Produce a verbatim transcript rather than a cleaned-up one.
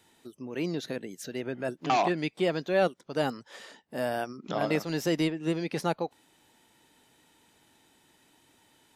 Mourinho ska dit, så det är väl väldigt mycket, ja. mycket eventuellt på den. Men ja, det är som du säger, det är, det är mycket snack om